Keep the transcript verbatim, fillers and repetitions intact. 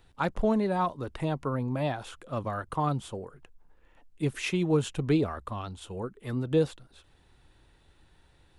I pointed out the tampering mask of our consort, if she was to be our consort, in the distance.